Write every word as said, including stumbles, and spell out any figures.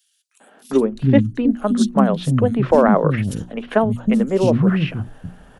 Going fifteen hundred miles in twenty-four hours, and he fell in the middle of Russia.